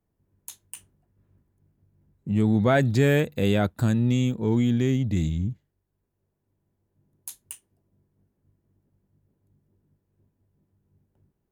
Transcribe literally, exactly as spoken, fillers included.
Yorùbá jẹ́ ẹ̀yà kan ní orílẹ̀-èdè yìí.